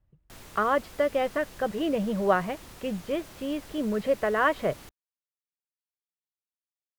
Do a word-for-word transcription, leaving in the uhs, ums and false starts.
आज तक ऐसा कभी नहीं हुआ है कि जिस चीज़ की मुझे तलाश है